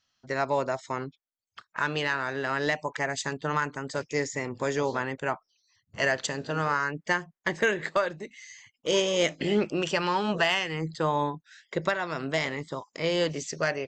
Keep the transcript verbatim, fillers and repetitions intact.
della Vodafone a Milano, all- all'epoca era centonovanta, non so te sei un po' giovane, però era il centonovanta, te lo ricordi? E mi chiamò un Veneto che parlava in Veneto e io dissi, guardi,